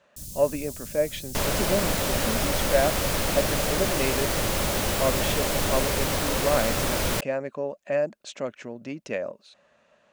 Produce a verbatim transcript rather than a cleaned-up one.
all the imperfections. Incidentally, the previous graph had been eliminated on the ship upon the improved lines, mechanical and structural details.